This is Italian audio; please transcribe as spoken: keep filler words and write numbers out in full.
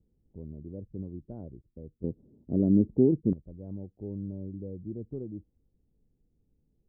con diverse novità rispetto all'anno scorso. Ne parliamo con il direttore di